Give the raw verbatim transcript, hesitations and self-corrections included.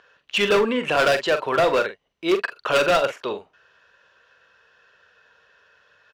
चिलवणी झाडाच्या खोडावर एक खळगा असतो.